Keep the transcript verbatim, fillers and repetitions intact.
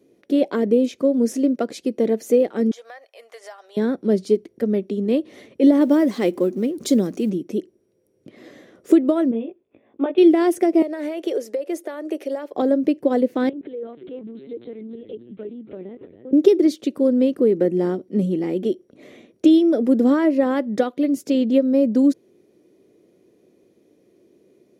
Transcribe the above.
के आदेश को मुस्लिम पक्ष की तरफ से अंजुमन इंतजामिया मस्जिद कमेटी ने इलाहाबाद हाईकोर्ट में चुनौती दी थी। फुटबॉल में मटिल्डास का कहना है कि उज्बेकिस्तान के खिलाफ ओलंपिक क्वालिफाइंग प्लेऑफ के दूसरे चरण में एक बड़ी बढ़त उनके दृष्टिकोण में कोई बदलाव नहीं लाएगी। टीम बुधवार रात डॉकलैंड स्टेडियम में दूसरे